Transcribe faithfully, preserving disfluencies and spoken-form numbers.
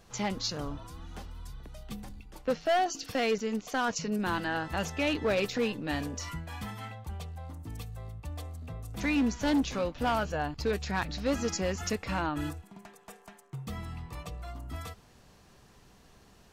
potential. The first phase in certain manner, as gateway treatment. Dream Central Plaza, to attract visitors to come.